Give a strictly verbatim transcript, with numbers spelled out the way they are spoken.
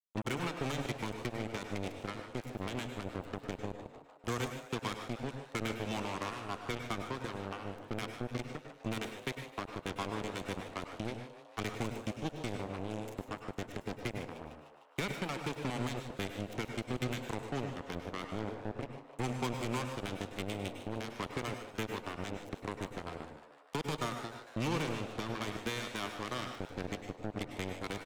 Împreună cu membrii Consiliului de Administrație și managementul propriilor, doresc să vă asigur că ne vom onora, la fel ca întotdeauna în acțiunea publică, în respect față de valorile democrației, ale Constituției României și față de cetățenii români. Chiar și în acest moment de incertitudine profundă pentru radioul public, vom continua să ne îndeplinim misiunea cu același devotament și profesionalism. Totodată, nu renunțăm la ideea de a apăra acest serviciu public de interes